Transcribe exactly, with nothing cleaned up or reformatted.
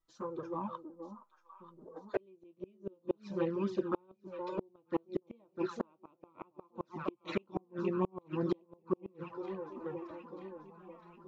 sans devoir. Les églises, personnellement, c'est pas trop ma tasse de thé, à part ça, à part, à part quand c'est des très grands monuments mondialement connus.